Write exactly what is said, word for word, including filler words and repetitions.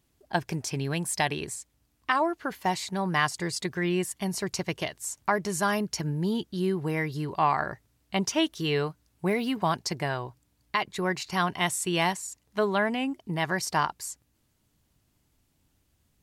of continuing studies. Our professional master's degrees and certificates are designed to meet you where you are and take you where you want to go. At Georgetown S C S, the learning never stops.